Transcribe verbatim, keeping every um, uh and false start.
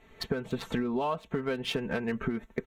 expenses through loss prevention and improved